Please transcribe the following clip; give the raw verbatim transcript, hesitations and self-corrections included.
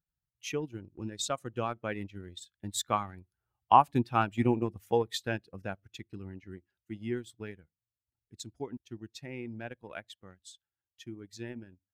children, when they suffer dog bite injuries and scarring, oftentimes you don't know the full extent of that particular injury for years later. It's important to retain medical experts to examine